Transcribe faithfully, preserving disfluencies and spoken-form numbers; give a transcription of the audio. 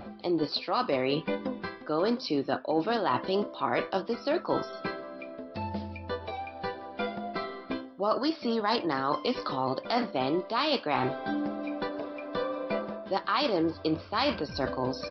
and the strawberry go into the overlapping part of the circles. What we see right now is called a Venn diagram. The items inside the circles